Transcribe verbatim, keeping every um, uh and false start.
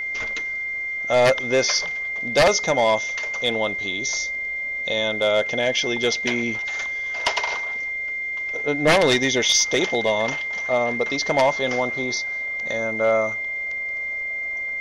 Uh, this does come off in one piece, and uh, can actually just be, normally these are stapled on, um, but these come off in one piece, and uh,